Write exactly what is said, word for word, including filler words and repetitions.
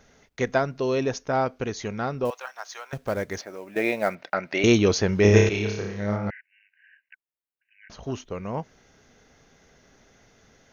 ¿Qué tanto él está presionando a otras naciones para que se dobleguen an- ante ellos en vez de que ellos tengan justo, ¿no?